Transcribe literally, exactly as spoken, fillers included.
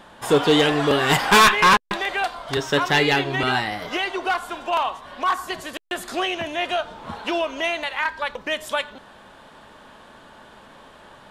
Such a young boy. You're such a young boy. Yeah, you got some balls. My shit is just cleaner, nigga. You a man that act like a bitch like